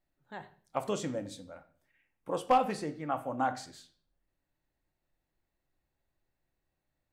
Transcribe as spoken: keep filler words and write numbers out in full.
Ε. Αυτό συμβαίνει σήμερα. Προσπάθησε εκεί να φωνάξεις